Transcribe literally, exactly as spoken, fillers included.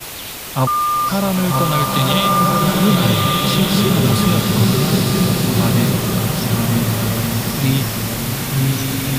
Am 사람을 떠날 때니 그는 아예 칠십 오 세였다. 아멘. 아멘. 이, 이